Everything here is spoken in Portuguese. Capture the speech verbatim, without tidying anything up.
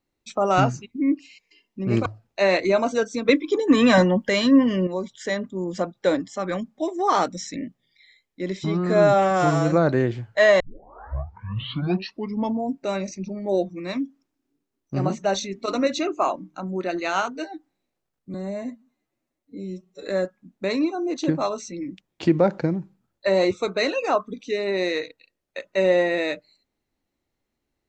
De falar Hum, assim, ninguém conhece. hum. É, e é uma cidadezinha bem pequenininha, não tem oitocentos habitantes, sabe? É um povoado, assim. E ele Hum, tipo um fica vilarejo. em cima, tipo, de uma montanha, assim, de um morro, né? É uma Uhum. cidade toda medieval, amuralhada, né? E é bem Que, medieval, assim. que bacana. É, e foi bem legal, porque é,